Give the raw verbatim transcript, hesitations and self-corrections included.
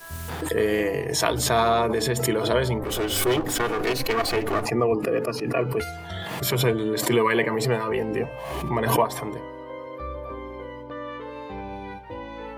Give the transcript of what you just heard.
eh, salsa de ese estilo, ¿sabes? Incluso el swing, ¿sabes lo que es? Que vas ahí haciendo volteretas y tal, pues eso es el estilo de baile que a mí se me da bien, tío. Manejo bastante.